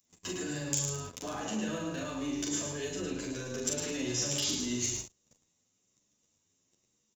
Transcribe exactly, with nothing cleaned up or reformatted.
Take a hammer. But I think that one that one a bit too far away. Later the the, the girl think that you some kid is